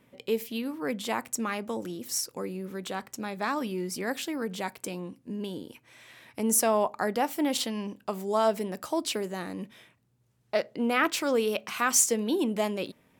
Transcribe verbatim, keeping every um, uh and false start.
If you reject my beliefs or you reject my values, you're actually rejecting me. And so our definition of love in the culture then naturally has to mean then that